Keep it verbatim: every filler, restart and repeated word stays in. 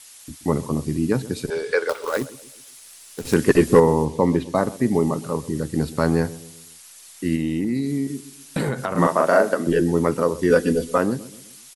bueno, conocidillas, que es Edgar Wright. Es el que hizo Zombies Party, muy mal traducida aquí en España. Y Arma Fatal, también muy mal traducida aquí en España.